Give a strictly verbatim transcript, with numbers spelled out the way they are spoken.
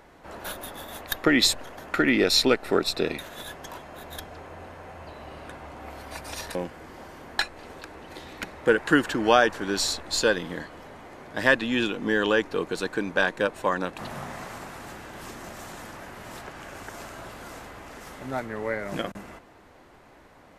Pretty, pretty uh, slick for its day. Oh. But it proved too wide for this setting here. I had to use it at Mirror Lake though, because I couldn't back up far enough to... I'm not in your way at all. No.